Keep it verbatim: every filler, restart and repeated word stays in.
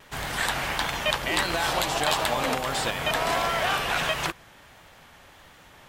And that one's just one more save.